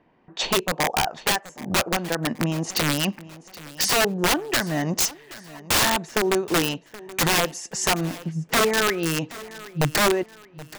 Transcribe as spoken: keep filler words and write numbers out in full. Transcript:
capable of. That's what wonderment means to me. So wonderment absolutely drives some very good